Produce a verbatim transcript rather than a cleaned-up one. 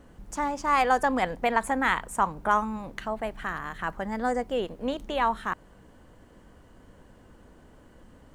ใช่ๆเราจะเหมือนเป็นลักษณะส่องกล้องเข้าไปผ่าค่ะเพราะฉะนั้นเราจะกรีดนิดเดียวค่ะ